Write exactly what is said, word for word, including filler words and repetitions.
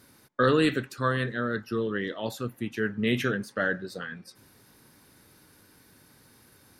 Early Victorian-era jewellery also featured nature-inspired designs.